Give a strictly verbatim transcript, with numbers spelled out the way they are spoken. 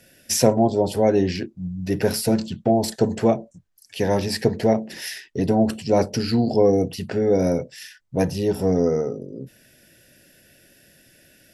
Ça montre devant toi des, je- des personnes qui pensent comme toi, qui réagissent comme toi. Et donc, tu dois toujours euh, un petit peu, euh, on va dire, euh,